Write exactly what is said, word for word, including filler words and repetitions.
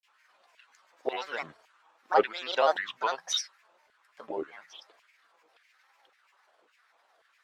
Well then, I'd read all these books. The more